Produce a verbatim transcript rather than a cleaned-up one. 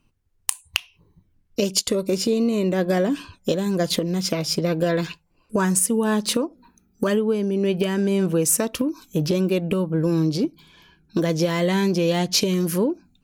Ekitooke kirina endagala era nga kyonna kya kiragala. Wansi waakyo waliwo eminwe gy'amenvu esatu egyengedde obulungi nga gya langi eya kyenvu